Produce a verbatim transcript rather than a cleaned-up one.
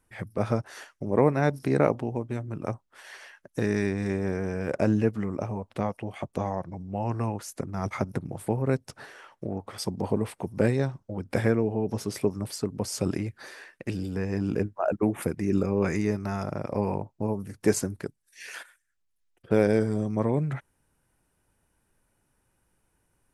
بيحبها، ومروان قاعد بيراقبه وهو بيعمل قهوة. إيه، قلب له القهوة بتاعته وحطها على الرمالة واستناها لحد ما فهرت، وصبها له في كوباية واداها له، وهو باصص له بنفس البصة الايه، ال- ال- المألوفة دي، اللي هو ايه، انا اه هو بيبتسم كده. فمروان